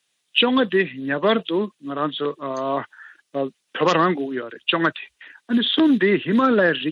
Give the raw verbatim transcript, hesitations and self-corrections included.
종아디 냐바르도 나란서 아 타바랑고 요래 종아디 아니 손디 히말라야